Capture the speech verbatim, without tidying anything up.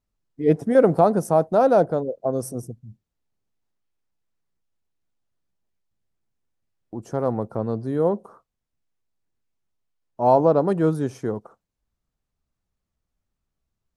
Etmiyorum kanka, saat ne alaka anasını satayım. Uçar ama kanadı yok. Ağlar ama gözyaşı yok.